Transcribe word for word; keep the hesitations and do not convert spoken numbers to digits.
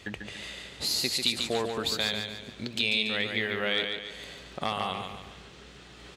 sixty-four percent gain right here, right? Um,